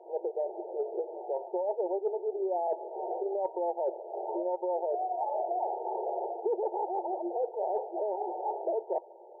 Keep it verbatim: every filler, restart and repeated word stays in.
representative technical. So, okay, we're going to do the uh, female brawlhead. Female brawlhead. That's awesome. That's awesome.